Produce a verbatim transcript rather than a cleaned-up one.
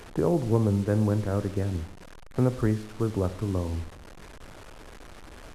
The old woman then went out again, and the priest was left alone.